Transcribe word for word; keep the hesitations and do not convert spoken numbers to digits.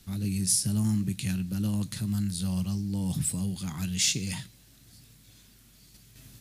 علیه السلام به کربلا کمن زار الله فوق عرشه